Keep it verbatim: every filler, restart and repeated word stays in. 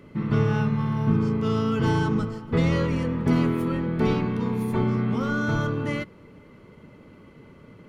But I'm a million different people from one day.